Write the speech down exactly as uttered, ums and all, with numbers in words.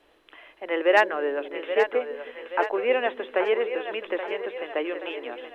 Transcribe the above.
En el verano de dos mil siete acudieron a estos talleres dos mil trescientos treinta y uno niños,